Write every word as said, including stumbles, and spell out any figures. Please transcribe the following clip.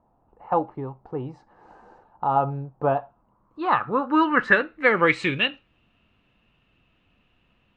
help you, please. Um, but yeah, we'll, we'll return very, very soon then.